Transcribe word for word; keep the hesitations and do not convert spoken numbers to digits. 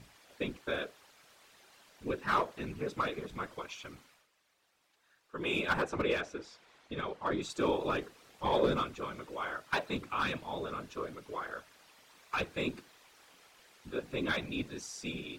I think that without, and here's my here's my question. For me, I had somebody ask this, you know, are you still like all in on Joey Maguire? I think I am all in on Joey Maguire. I think the thing I need to see